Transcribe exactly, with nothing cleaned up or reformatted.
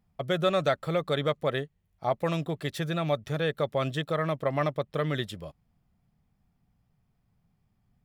ଆବେଦନ ଦାଖଲ କରିବା ପରେ ଆପଣଙ୍କୁ କିଛି ଦିନ ମଧ୍ୟରେ ଏକ ପଞ୍ଜୀକରଣ ପ୍ରମାଣପତ୍ର ମିଳିଯିବ ।